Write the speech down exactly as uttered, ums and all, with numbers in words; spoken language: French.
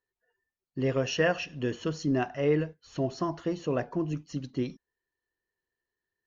Les recherches de Socina Hale sont centrées sur la conductivité.